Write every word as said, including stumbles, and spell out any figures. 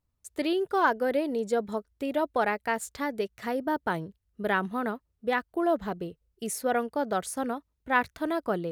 ସ୍ତ୍ରୀଙ୍କ ଆଗରେ ନିଜ ଭକ୍ତିର ପରାକାଷ୍ଠା ଦେଖାଇବା ପାଇଁ, ବ୍ରାହ୍ମଣ ବ୍ୟାକୁଳ ଭାବେ ଈଶ୍ୱରଙ୍କ ଦର୍ଶନ ପ୍ରାର୍ଥନା କଲେ ।